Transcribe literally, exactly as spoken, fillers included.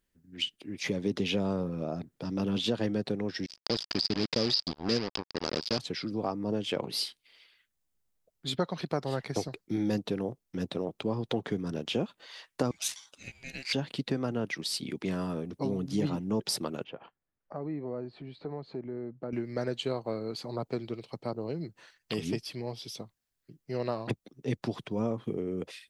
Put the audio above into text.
Tu avais déjà un, un manager et maintenant je pense que c'est le cas aussi. Même en tant que manager, c'est toujours un manager aussi. J'ai pas compris, pardon, la Donc question. maintenant, maintenant, toi en tant que manager, tu as aussi un manager qui te manage aussi, ou bien euh, nous Oh, pouvons dire oui. un ops manager. Ah oui, ouais, c'est justement, c'est le, bah, le manager, euh, ça, on appelle de notre part le rhume. Et Oui. effectivement, c'est ça. Il y en a un. Et pour toi, euh,